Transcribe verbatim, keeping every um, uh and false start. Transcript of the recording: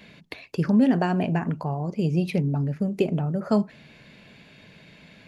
Thì không biết là ba mẹ bạn có thể di chuyển bằng cái phương tiện đó được không?